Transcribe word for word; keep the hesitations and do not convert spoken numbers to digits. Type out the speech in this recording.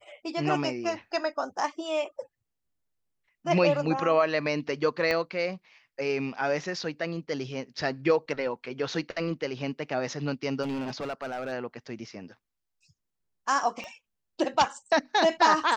Y yo No creo me que, que, digas. que me contagié, de Muy, muy verdad. probablemente. Yo creo que em, a veces soy tan inteligente, o sea, yo creo que yo soy tan inteligente que a veces no entiendo ni una sola palabra de lo que estoy diciendo. Ah, ok. Te pasa, te pasa.